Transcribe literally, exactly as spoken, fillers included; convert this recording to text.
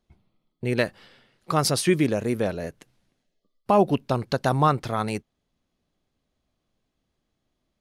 niille kansan syville riveille, että paukuttanut tätä mantraa niin